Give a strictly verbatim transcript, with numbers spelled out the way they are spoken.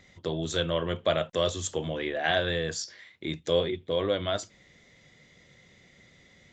autobús enorme para todas sus comodidades y todo, y todo lo demás.